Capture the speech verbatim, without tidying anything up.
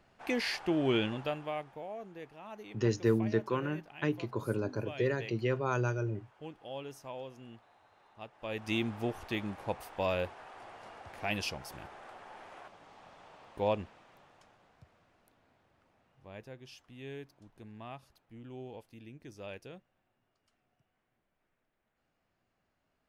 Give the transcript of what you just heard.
Desde Uldekonen hay que coger la carretera que lleva a la Gallen. Und Oldeshausen hat bei dem wuchtigen Kopfball keine Chance mehr. Gordon. Weitergespielt, gut gemacht. Bülow auf die linke Seite.